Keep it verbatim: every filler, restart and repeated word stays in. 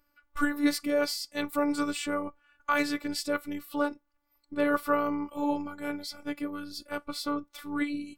previous guests and friends of the show, Isaac and Stephanie Flint. They're from, oh my goodness, I think it was episode three.